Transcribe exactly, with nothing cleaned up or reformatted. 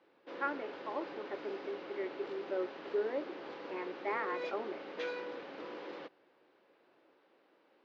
Comets also have been considered to be both good and bad omens.